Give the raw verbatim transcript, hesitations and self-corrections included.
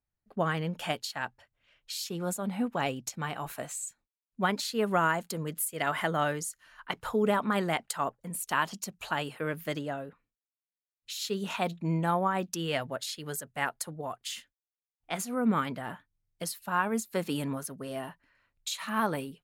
wine and ketchup, she was on her way to my office. Once she arrived and we'd said our hellos, I pulled out my laptop and started to play her a video. She had no idea what she was about to watch. As a reminder, as far as Vivian was aware, Charlie